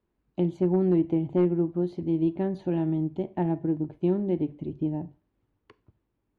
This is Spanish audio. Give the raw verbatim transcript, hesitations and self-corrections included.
El segundo y tercer grupo se dedican solamente a la producción de electricidad.